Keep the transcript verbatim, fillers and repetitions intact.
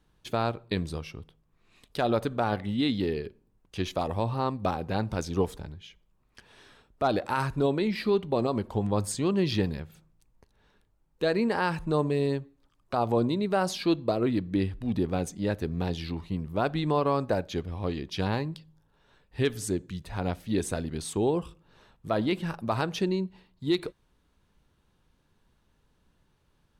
کشور امضا شد که البته بقیه کشورها هم بعداً پذیرفتنش. بله، عهدنامه‌ای شد با نام کنوانسیون ژنو. در این عهدنامه قوانینی وضع شد برای بهبود وضعیت مجروحین و بیماران در جبهه‌های جنگ، حفظ بی‌طرفی صلیب سرخ و یک و همچنین یک